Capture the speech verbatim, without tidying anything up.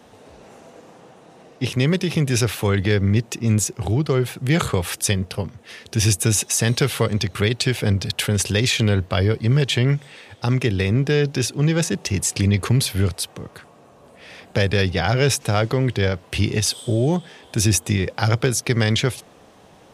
Ich nehme dich in dieser Folge mit ins Rudolf-Virchow-Zentrum. Das ist das Center for Integrative and Translational Bioimaging am Gelände des Universitätsklinikums Würzburg. Bei der Jahrestagung der P S O, das ist die Arbeitsgemeinschaft